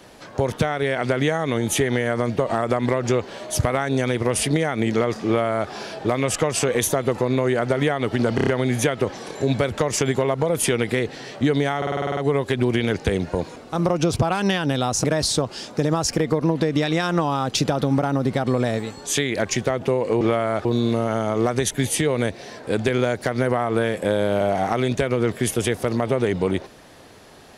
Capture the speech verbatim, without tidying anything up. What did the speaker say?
Portare ad Aliano insieme ad Ambrogio Sparagna nei prossimi anni. L'anno scorso è stato con noi ad Aliano, quindi abbiamo iniziato un percorso di collaborazione che io mi auguro che duri nel tempo. Ambrogio Sparagna nella sagresso delle maschere cornute di Aliano ha citato un brano di Carlo Levi. Sì, ha citato la, un, la descrizione del carnevale eh, all'interno del Cristo si è fermato ad Eboli.